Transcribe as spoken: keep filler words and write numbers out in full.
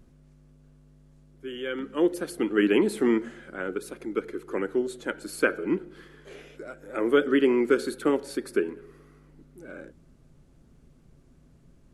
The um, Old Testament reading is from uh, the second book of Chronicles, chapter seven. I'm reading verses twelve to sixteen.